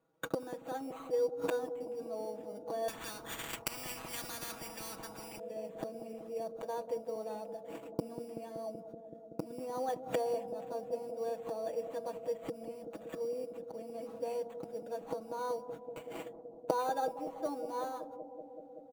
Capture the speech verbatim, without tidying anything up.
Começar em seu cante de novo com essa energia maravilhosa do universo, energia prata e dourada, em união, união eterna, fazendo essa, esse abastecimento fluídico, energético, vibracional, para adicionar